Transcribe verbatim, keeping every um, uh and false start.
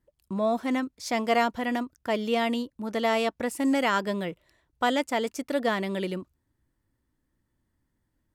മോഹനം, ശങ്കരാഭരണം, കല്യാണി മുതലായ പ്രസന്നരാഗങ്ങൾ പല ചലച്ചിത്രഗാനങ്ങളിലും